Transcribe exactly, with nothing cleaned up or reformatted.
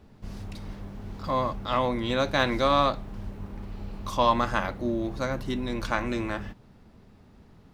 ก็เอาอย่างนี้แล้วกันก็คอมาหากูสักอาทิตย์หนึ่งครั้งหนึ่งนะ